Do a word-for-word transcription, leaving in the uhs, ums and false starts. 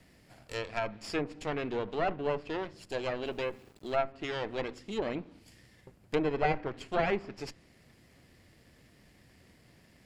It had since turned into a blood blister. Still got a little bit left here of what it's healing. Been to the doctor twice. It just